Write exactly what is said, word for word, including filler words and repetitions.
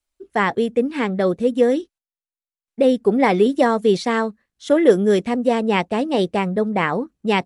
và uy tín hàng đầu thế giới. Đây cũng là lý do vì sao số lượng người tham gia nhà cái ngày càng đông đảo. Nhà